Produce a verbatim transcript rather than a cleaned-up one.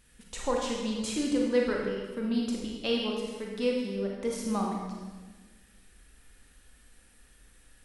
tortured me too deliberately for me to be able to forgive you at this moment.